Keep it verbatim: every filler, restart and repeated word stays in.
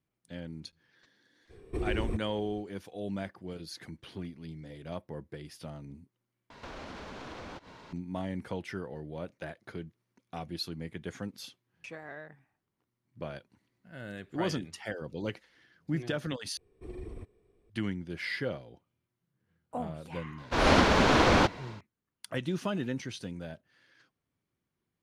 And I don't know if Olmec was completely made up or based on Mayan culture or what. That could obviously make a difference. Sure. But uh, it wasn't didn't. terrible. Like, we've yeah. definitely seen doing this show. Oh, uh, yeah. Than I do find it interesting that